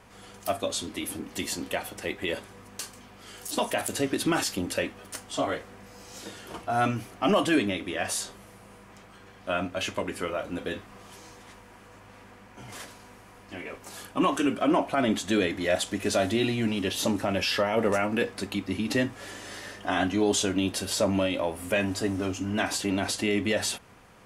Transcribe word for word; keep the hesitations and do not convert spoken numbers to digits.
I've got some decent, decent gaffer tape here. It's not gaffer tape, it's masking tape. Sorry. Um, I'm not doing A B S. Um, I should probably throw that in the bin. There we go. I'm not gonna. I'm not planning to do A B S because ideally you need a, some kind of shroud around it to keep the heat in, and you also need to some way of venting those nasty, nasty A B S